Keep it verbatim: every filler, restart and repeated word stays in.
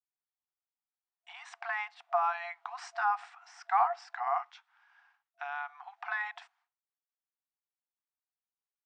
He's played by Gustav Skarsgård, um, who played